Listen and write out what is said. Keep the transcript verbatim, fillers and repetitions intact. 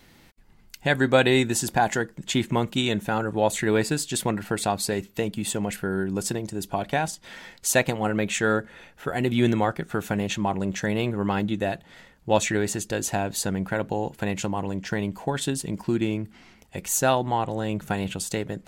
Hey everybody, this is Patrick, the Chief Monkey and founder of Wall Street Oasis. Just wanted to first off say thank you so much for listening to this podcast. Second, want to make sure for any of you in the market for financial modeling training, remind you that Wall Street Oasis does have some incredible financial modeling training courses, including Excel modeling, financial statement